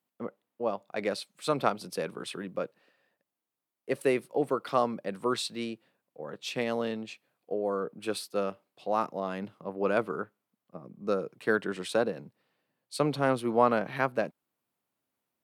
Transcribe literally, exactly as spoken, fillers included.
well, I guess sometimes it's adversity, but if they've overcome adversity or a challenge or just the plot line of whatever uh, the characters are set in, sometimes we want to have that